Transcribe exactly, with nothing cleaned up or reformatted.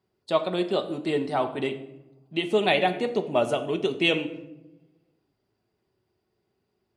cho các đối tượng ưu tiên theo quy định. Địa phương này đang tiếp tục mở rộng đối tượng tiêm